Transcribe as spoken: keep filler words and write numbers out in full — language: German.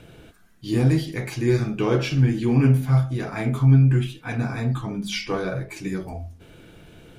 Jährlich erklären Deutsche millionenfach ihr Einkommen durch eine Einkommenssteuererklärung.